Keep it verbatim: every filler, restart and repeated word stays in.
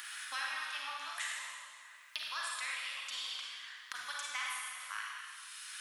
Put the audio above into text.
Why were they more punctual? It was dirty indeed, but what did that signify?